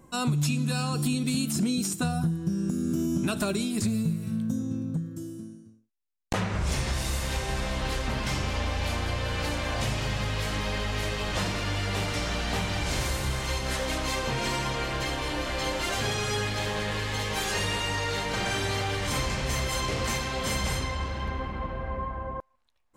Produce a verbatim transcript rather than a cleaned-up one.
Mám čím dál tím víc místa na talíři.